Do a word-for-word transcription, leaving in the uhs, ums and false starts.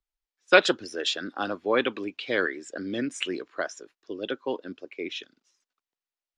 Such a position unavoidably carries immensely oppressive political implications.